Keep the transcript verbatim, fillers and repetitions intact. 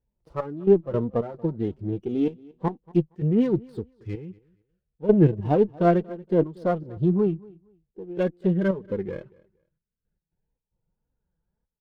स्थानीय परंपरा को देखने के लिए हम इतने उत्सुक थे, वह निर्धारित कार्यक्रम के अनुसार नहीं हुई तो मेरा चेहरा उतर गया।